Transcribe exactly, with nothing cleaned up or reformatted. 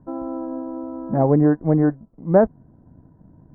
Now, when you're when you're messing